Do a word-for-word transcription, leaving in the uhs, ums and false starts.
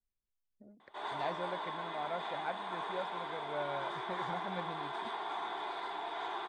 انا عايز اقول لك ان انا ما اعرفش حد فيه اصلا غير غير محمد هنيدي.